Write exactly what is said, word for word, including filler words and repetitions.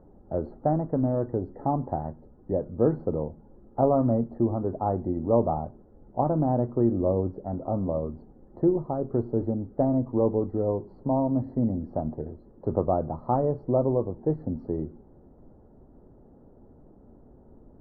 as Fanuc America's compact, yet versatile, Alarmate two hundred I D robot automatically loads and unloads two high-precision Fanuc RoboDrill small machining centers to provide the highest level of efficiency